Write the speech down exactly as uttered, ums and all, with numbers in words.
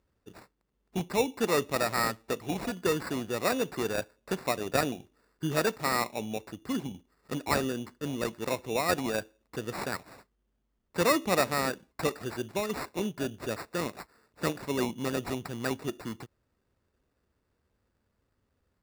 He told Te Rauparaha that he should go through the Rangatira to Wharerangi, who had a pa on Motupuhi, an island in Lake Rotoaria to the south. Te Rauparaha took his advice and did just that, thankfully managing to make it to